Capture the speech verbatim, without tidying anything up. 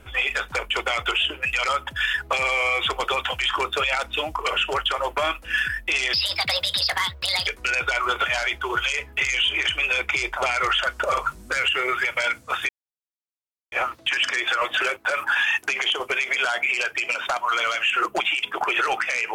ezt a csodálatos nyarat. A Szombat Otthon Miskolcon játszunk, a sportcsarnokban, és lezárul ez a nyári turné, és, és minden két város, hát az első azért, mert azt csücske, hiszen ott születtem, de inkább pedig világ életében számomra legalábbis úgy hívtuk, hogy rockhely volt.